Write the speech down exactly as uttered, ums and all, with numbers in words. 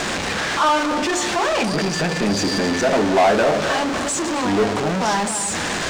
Um, just fine. What is that fancy thing? Is that a light up? Um, this is my lip gloss.